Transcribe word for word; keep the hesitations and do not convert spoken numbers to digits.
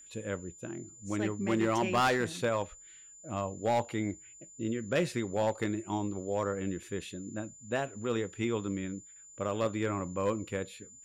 to everything. It's when like you're meditation. When you're on by yourself, uh, walking, and you're basically walking on the water and you're fishing. That that really appealed to me. And but I love to get on a boat and catch